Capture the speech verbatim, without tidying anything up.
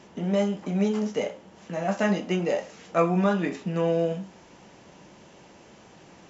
it meant it means that like last time they think that a woman with no